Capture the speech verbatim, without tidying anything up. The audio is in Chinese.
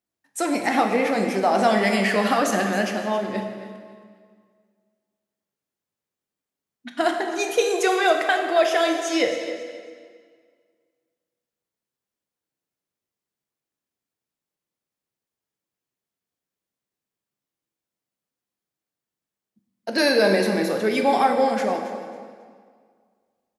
作品爱好这一说你知道，像我直接跟你说，我喜欢里面的陈浩宇。一听你就没有看过上一季。啊，对对对，没错没错，就是一公二公的时候。